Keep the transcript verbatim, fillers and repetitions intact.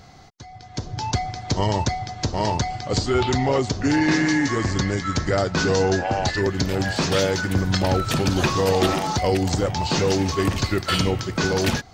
Uh, uh, I said it must be, cause a nigga got dough. Shorty know you swag in the mouth full of gold. Hoes at my shows, they tripping off the clothes.